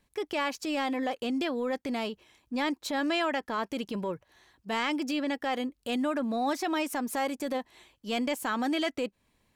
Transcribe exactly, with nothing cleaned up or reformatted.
check cash ചെയ്യാനുള്ള എൻറെ ഊഴത്തിനായി ഞാൻ ക്ഷമയോടെ കാത്തിരിക്കുമ്പോൾ ബാങ്ക് ജീവനക്കാരൻ എന്നോട് മോശമായി സംസാരിച്ചത് എൻറെ സമനില തെ